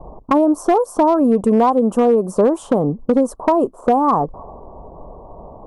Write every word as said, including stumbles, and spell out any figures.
I am so sorry you do not enjoy exertion. It is quite sad.